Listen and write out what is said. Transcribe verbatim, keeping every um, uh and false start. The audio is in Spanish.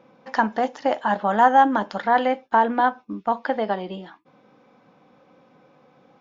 campestres, arboladas, matorrales, palmas, bosques de galería.